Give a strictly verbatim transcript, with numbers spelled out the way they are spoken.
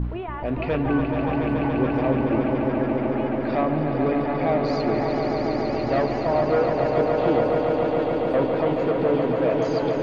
and can be without thee. Come with parsley, thou Father of the poor, thou Comforter the best.